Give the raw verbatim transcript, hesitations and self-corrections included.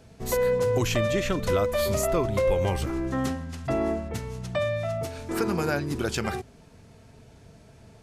osiemdziesiąt lat historii Pomorza. Fenomenalni bracia Mach...